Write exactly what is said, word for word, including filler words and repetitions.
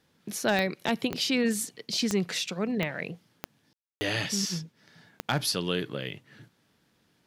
So I think she's she's extraordinary. Yes, mm-hmm. absolutely.